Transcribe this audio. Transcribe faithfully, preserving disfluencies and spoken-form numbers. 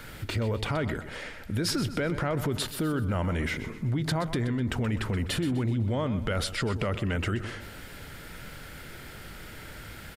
Kill a Tiger. This is Ben Proudfoot's third nomination. We talked to him in twenty twenty-two when he won Best Short Documentary